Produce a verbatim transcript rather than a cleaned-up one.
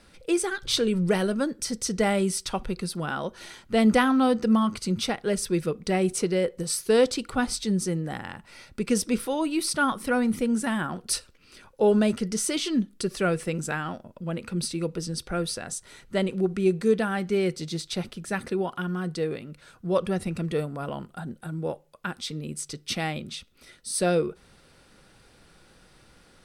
is actually relevant to today's topic as well, then download the marketing checklist. We've updated it. There's thirty questions in there, because before you start throwing things out or make a decision to throw things out when it comes to your business process, then it would be a good idea to just check exactly what am I doing, what do I think I'm doing well on, and, and what actually needs to change. So